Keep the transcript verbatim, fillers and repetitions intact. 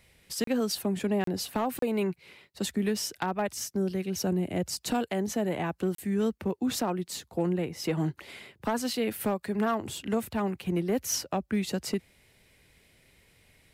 Sikkerhedsfunktionærernes fagforening, så skyldes arbejdsnedlæggelserne, at tolv ansatte er blevet fyret på usagligt grundlag, siger hun. Pressechef for Københavns Lufthavn Kenny Letz oplyser til